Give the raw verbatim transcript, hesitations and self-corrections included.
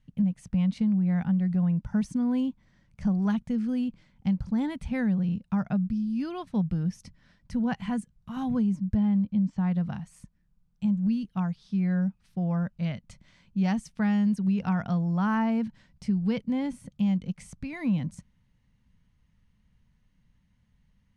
and expansion we are undergoing personally, collectively, and planetarily are a beautiful boost to what has always been inside of us. And we are here for it. Yes, friends, we are alive to witness and experience